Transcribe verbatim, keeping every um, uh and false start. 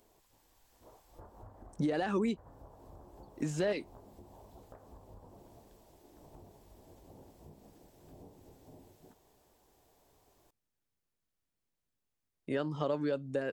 يا لهوي، ازاي؟ يا نهار ابيض، ده